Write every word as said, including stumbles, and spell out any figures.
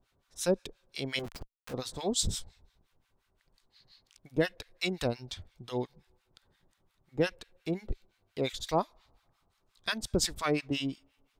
set image resource, get intent dot get int extra, and specify the